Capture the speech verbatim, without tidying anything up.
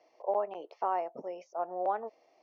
Ornate fireplace on one